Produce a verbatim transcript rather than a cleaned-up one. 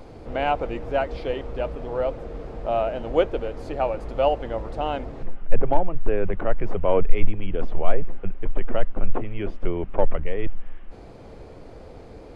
Map of the exact shape, depth of the rip, uh, and the width of it to see how it's developing over time. At the moment, the, the crack is about eighty meters wide. If the crack continues to propagate,